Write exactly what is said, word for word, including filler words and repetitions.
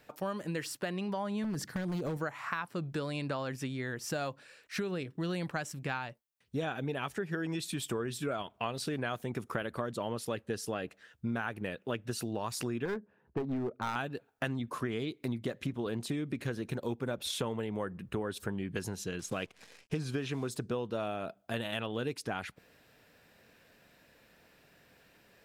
platform, and their spending volume is currently over half a billion dollars a year. So truly, really impressive guy. Yeah, I mean, after hearing these two stories, dude, I honestly now think of credit cards almost like this like magnet, like this loss leader that you add and you create and you get people into, because it can open up so many more doors for new businesses. Like his vision was to build a, an analytics dashboard